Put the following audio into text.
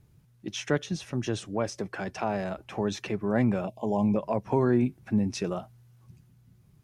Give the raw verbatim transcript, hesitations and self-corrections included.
It stretches from just west of Kaitaia towards Cape Reinga along the Aopori Peninsula.